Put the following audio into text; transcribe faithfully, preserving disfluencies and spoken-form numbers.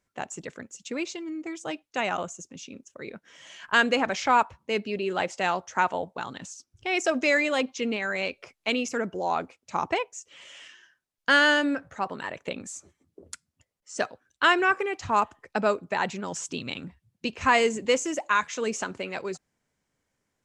that's a different situation. And there's like dialysis machines for you. Um, they have a shop, they have beauty, lifestyle, travel, wellness. Okay. So very like generic, any sort of blog topics, um, problematic things. So I'm not going to talk about vaginal steaming because this is actually something that was